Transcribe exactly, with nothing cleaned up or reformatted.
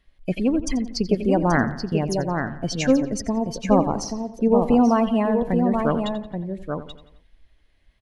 If you attempt to give the alarm, he answered, as true as God is above us, you will feel my hand on your throat.